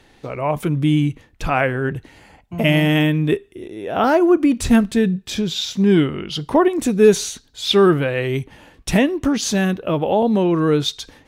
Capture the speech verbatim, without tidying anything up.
I'd often be tired, mm-hmm. and I would be tempted to snooze. According to this survey, ten percent of all motorists